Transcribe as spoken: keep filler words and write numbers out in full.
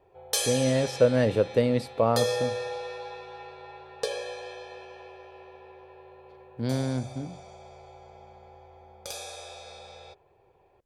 Tem essa, né? Já tem o espaço. Uhum.